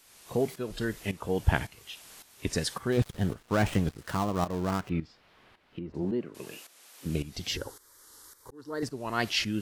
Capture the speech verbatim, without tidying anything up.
cold filtered and cold packaged. It's as crisp and refreshing as the Colorado Rockies. It is literally made to chill. Coors Light is the one I choose